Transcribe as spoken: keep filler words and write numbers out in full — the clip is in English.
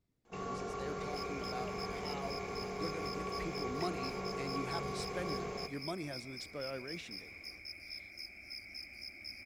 They're talking about how they're going to give people money and you have to spend it. Your money has an expiration date.